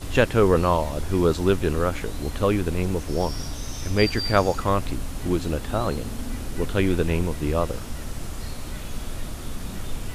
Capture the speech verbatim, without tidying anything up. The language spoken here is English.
Chateau Renaud, who has lived in Russia, will tell you the name of one, and Major Cavalcanti, who is an Italian, will tell you the name of the other.